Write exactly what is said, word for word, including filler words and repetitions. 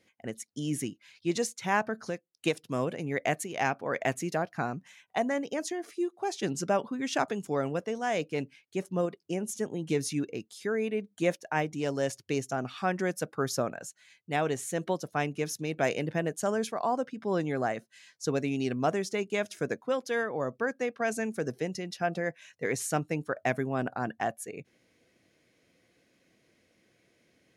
and it's easy. You just tap or click gift mode in your Etsy app or Etsy dot com, and then answer a few questions about who you're shopping for and what they like. And gift mode instantly gives you a curated gift idea list based on hundreds of personas. Now it is simple to find gifts made by independent sellers for all the people in your life. So whether you need a Mother's Day gift for the quilter or a birthday present for the vintage hunter, there is something for everyone on Etsy.